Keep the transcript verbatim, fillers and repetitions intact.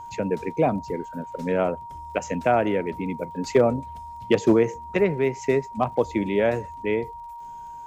de preeclampsia, que es una enfermedad placentaria que tiene hipertensión, y a su vez tres veces más posibilidades de